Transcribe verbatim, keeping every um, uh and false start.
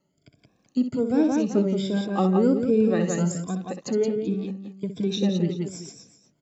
It provides information on real pay rises on factoring in inflation rates.